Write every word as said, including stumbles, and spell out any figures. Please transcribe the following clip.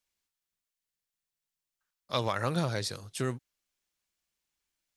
啊，晚上看还行，就是